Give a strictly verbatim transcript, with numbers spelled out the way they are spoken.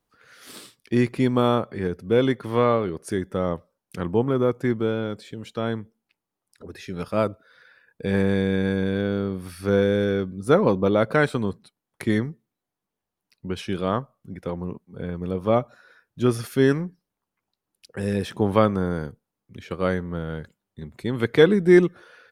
היא הקימה את בלי כבר, היא הוציאה את האלבום לדעתי ב-תשעים ושתיים או ב-תשעים ואחת, וזהו, בלהקה יש לנו את קים, בשירה, גיטרה מלווה, ג'וזפין, שכמובן נשארה עם, עם קים, וקלי דיל,